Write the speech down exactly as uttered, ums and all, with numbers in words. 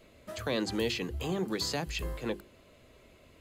Transmission and reception can occur.